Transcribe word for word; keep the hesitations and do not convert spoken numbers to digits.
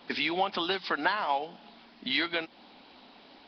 If you want to live for now, you're going to